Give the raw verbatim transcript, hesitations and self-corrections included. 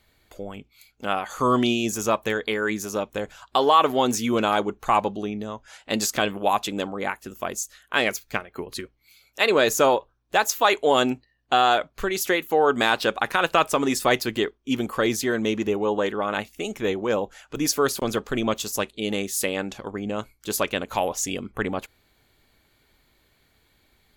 point. Uh, Hermes is up there. Ares is up there. A lot of ones you and I would probably know. And just kind of watching them react to the fights, I think that's kind of cool too. Anyway, so that's fight one. Uh, pretty straightforward matchup. I kind of thought some of these fights would get even crazier, and maybe they will later on. I think they will. But these first ones are pretty much just like in a sand arena, just like in a coliseum, pretty much.